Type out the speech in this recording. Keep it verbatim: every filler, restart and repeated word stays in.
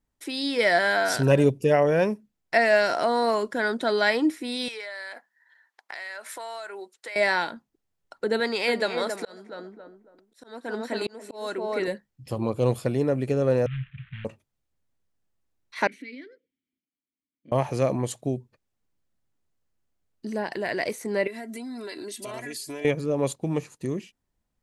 في اه السيناريو بتاعه يعني. اه آه، كانوا مطلعين فيه آه آه فار وبتاع، وده بني آدم أصلا، بس هما كانوا مخلينه فار وكده. طب ما كانوا مخليين قبل كده بني ادم. حرفيا. اه حذاء مثقوب. لا لا لا، السيناريوهات دي م- مش تعرفي بعرف. السيناريو حذاء مثقوب؟ ما شفتيهوش؟